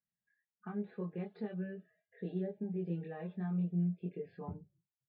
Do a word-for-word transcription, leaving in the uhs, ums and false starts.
Unforgettable kreierten sie den gleichnamigen Titelsong.